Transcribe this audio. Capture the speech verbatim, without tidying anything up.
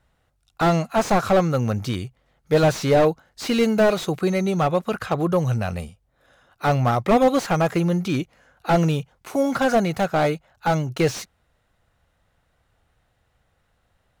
आं आसा खालामदोंमोन दि बेलासियाव सिलिन्डार सौफैनायनि माबाफोर खाबु दं होन्नानै। आं माब्लाबाबो सानाखैमोन दि आंनि फुं-खाजानि थाखाय आं गेस